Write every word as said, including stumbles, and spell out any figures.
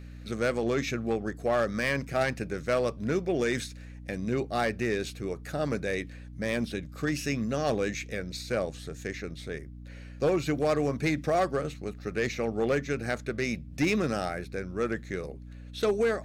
of evolution will require mankind to develop new beliefs and new ideas to accommodate man's increasing knowledge and self-sufficiency. Those who want to impede progress with traditional religion have to be demonized and ridiculed. So where